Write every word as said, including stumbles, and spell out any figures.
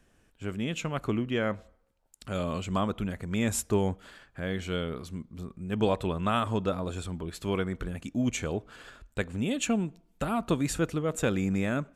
Že v niečom ako ľudia, že máme tu nejaké miesto, hej, že nebola to len náhoda, ale že sme boli stvorení pre nejaký účel, tak v niečom táto vysvetľovacia línia